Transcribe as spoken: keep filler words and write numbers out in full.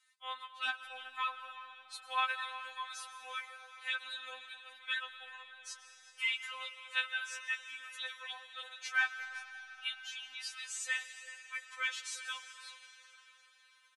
On the platform now, squatted enormous boy, heavily loaded with metal ornaments, gay colored feathers and beautifully wrought leather trappings, ingeniously set with precious stones.